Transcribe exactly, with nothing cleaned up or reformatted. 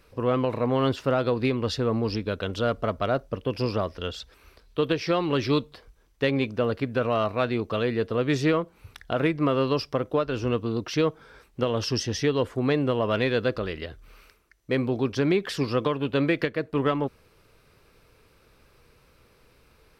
El programa El Ramon ens farà gaudir amb la seva música que ens ha preparat per tots nosaltres. Tot això amb l'ajut tècnic de l'equip de la ràdio Calella Televisió. A ritme de dos per quatre és una producció de l'Associació del Foment de l'Havanera de Calella. Benvolguts amics, us recordo també que aquest programa